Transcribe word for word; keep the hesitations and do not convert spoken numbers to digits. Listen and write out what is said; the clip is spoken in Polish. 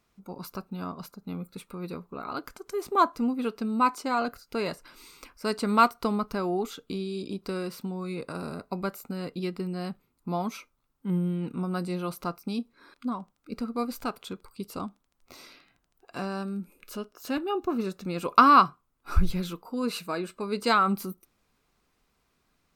bo ostatnio, ostatnio mi ktoś powiedział w ogóle, ale kto to jest Matt? Ty mówisz o tym Macie, ale kto to jest? Słuchajcie, Matt to Mateusz i, i to jest mój e, obecny, jedyny mąż. Mm, mam nadzieję, że ostatni. No, i to chyba wystarczy póki co. Um, co, co ja miałam powiedzieć o tym Jerzu? A! O Jezu, kuźwa, już powiedziałam, co...